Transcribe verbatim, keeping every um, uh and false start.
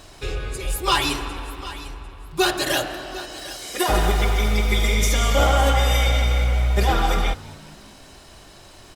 smile बदरक Ram ji की निकली सवारी राम जी